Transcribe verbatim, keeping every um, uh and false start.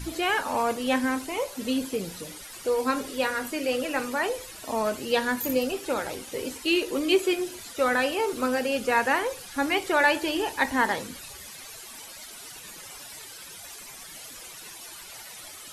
Inch है और यहाँ पे बीस इंच है। तो हम यहाँ से लेंगे लंबाई और यहाँ से लेंगे चौड़ाई। तो इसकी उन्नीस इंच चौड़ाई है मगर ये ज़्यादा है, हमें चौड़ाई चाहिए अठारह इंच।